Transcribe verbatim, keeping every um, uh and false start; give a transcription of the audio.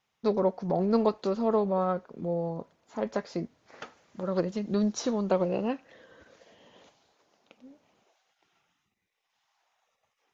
도 그렇고 먹는 것도 서로 막 뭐 살짝씩 뭐라고 해야 되지? 눈치 본다고 해야 되나?